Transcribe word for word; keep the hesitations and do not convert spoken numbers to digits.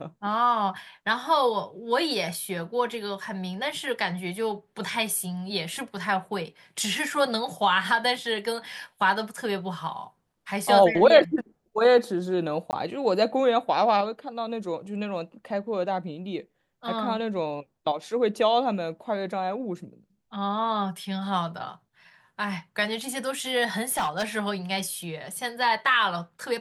哦，然后我我也学过这个看明，但是感觉就不太行，也是不太会，只是说能滑，但是跟滑的特别不好，还需要再哦，我也是，练。我也只是能滑，就是我在公园滑滑，会看到那种就是那种开阔的大平地，还看到嗯，那种老师会教他们跨越障碍物什么的。哦，挺好的。哎，感觉这些都是很小的时候应该学，现在大了特别